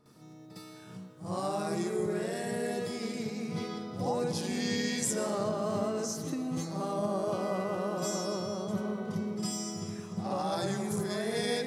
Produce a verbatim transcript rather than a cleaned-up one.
Are you ready for Jesus to come? Are you ready?